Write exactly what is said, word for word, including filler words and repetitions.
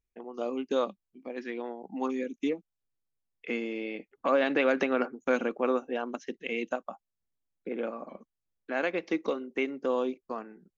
el mundo adulto me parece como muy divertido. Eh, obviamente igual tengo los mejores recuerdos de ambas et- etapas, pero la verdad que estoy contento hoy con,